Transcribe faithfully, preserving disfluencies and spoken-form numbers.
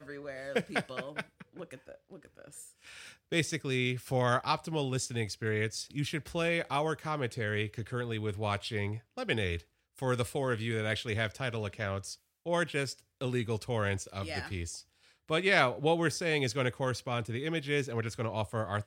everywhere. People, look at the look at this. Basically, for optimal listening experience, you should play our commentary concurrently with watching Lemonade for the four of you that actually have Tidal accounts or just illegal torrents of yeah. the piece. But yeah, what we're saying is going to correspond to the images, and we're just going to offer our